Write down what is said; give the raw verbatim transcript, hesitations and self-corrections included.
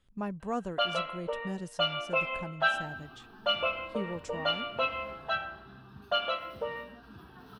"My brother is a great medicine," said the cunning savage. "He will try?"